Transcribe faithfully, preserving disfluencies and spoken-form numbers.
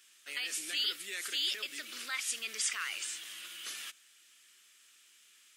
I see, yeah, see, it's a blessing in disguise.